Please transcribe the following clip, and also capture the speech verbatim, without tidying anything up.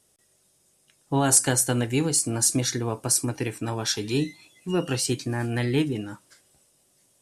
Ласка остановилась, насмешливо посмотрев на лошадей и вопросительно на Левина.